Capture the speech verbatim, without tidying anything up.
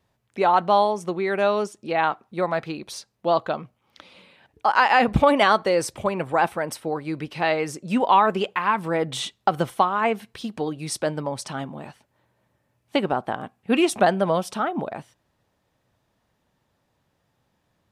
The oddballs, the weirdos, yeah, you're my peeps. Welcome. I, I point out this point of reference for you because you are the average of the five people you spend the most time with. Think about that. Who do you spend the most time with?